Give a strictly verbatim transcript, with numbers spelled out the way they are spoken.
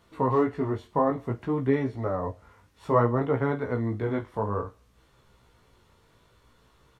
for her to respond for two days now. So I went ahead and did it for her.